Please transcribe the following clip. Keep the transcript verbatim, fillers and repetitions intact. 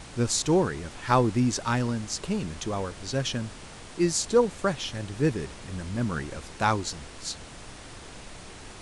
The story of how these islands came into our possession is still fresh and vivid in the memory of thousands.